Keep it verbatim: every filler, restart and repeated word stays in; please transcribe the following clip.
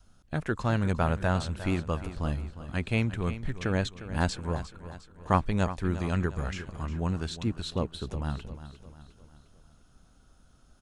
After climbing about a thousand feet above the plain, I came to a picturesque mass of rock, cropping up through the underbrush on one of the steepest slopes of the mountain.